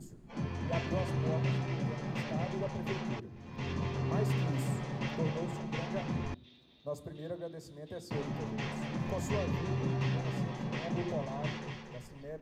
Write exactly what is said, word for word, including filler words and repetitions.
e a próxima órgão de governo do Estado e da Prefeitura. Mais que isso, tornou-se um grande amigo. Nosso primeiro agradecimento é seu, doutor Luiz. Com a sua ajuda, nós temos um ambulatorário da Cimep